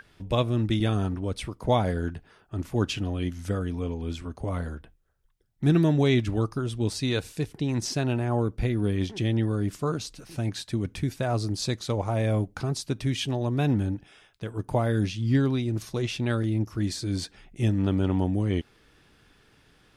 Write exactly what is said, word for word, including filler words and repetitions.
Above and beyond what's required, unfortunately, very little is required. Minimum wage workers will see a fifteen cent an hour pay raise January first thanks to a two thousand six Ohio constitutional amendment that requires yearly inflationary increases in the minimum wage.